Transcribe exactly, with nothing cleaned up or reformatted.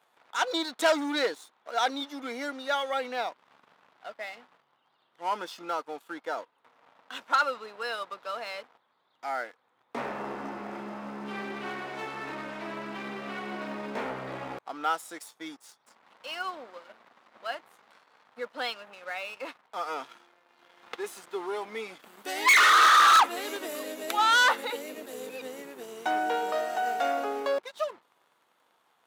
I need to tell you this. I need you to hear me out right now. Okay. Promise you're not gonna freak out. I probably will, but go ahead. All right. I'm not six feet. Ew. What? You're playing with me, right? Uh-uh. This is the real me. Baby, baby, baby, why? Baby, baby, baby, baby.